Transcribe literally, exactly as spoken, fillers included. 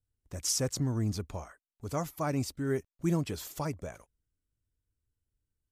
that sets Marines apart. With our fighting spirit, we don't just fight battles.